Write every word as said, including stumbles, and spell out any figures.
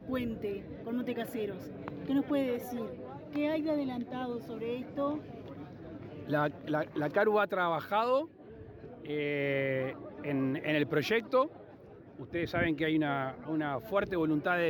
puente con Motecaseros. ¿Qué nos puede decir? ¿Qué hay de adelantado sobre esto? La, la, la CARU ha trabajado eh, en, en el proyecto. Ustedes saben que hay una, una fuerte voluntad de